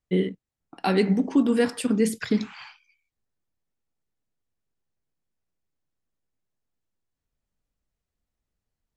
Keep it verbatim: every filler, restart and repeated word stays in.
et avec beaucoup d'ouverture d'esprit.